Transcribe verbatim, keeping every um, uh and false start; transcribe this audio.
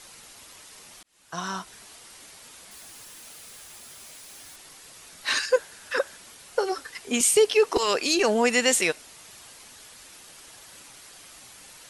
아.その、一石をこう、いい思い出ですよ。